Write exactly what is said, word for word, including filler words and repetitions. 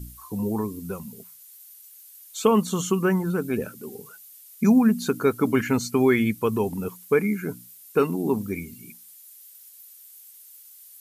хмурых домов. Солнце сюда не заглядывало, и улица, как и большинство ей подобных в Париже, тонула в грязи.